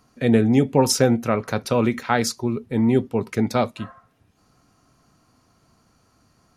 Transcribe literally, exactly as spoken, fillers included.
en el Newport Central Catholic High School en Newport, Kentucky.